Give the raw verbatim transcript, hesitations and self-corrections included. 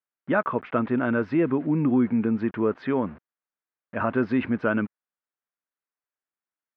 Jakob stand in einer sehr beunruhigenden Situation. Er hatte sich mit seinem